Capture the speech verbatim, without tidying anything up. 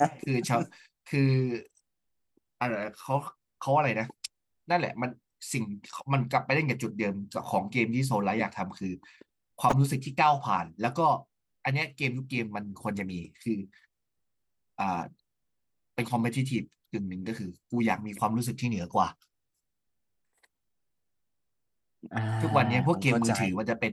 คือชาวคืออะไรเขาเขาอะไรนะนั่นแหละมันสิ่งมันกลับไปเล่นกับจุดเดิมของเกมที่โซลไลท์อยากทำคือความรู้สึกที่ก้าวผ่านแล้วก็อันนี้เกมทุกเกมมันควรจะมีคืออ่าเป็นคอมเพทิทีฟกึ่งหนึ่งก็คือกูอยากมีความรู้สึกที่เหนือกว่าทุกวันนี้พวกเกมมือถือมันจะเป็น